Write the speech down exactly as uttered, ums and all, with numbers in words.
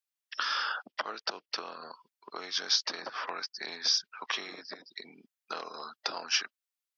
Part of the Weiser State Forest is located in the township.